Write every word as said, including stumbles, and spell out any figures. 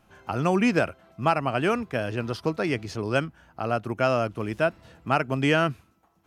El nou líder, Marc Magallón, que ja ens escolta i a qui saludem a la trucada d'actualitat. Marc, bon dia.